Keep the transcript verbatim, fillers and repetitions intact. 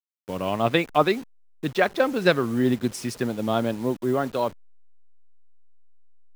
spot on. I think I think the Jack Jumpers have a really good system at the moment. We'll, we won't dive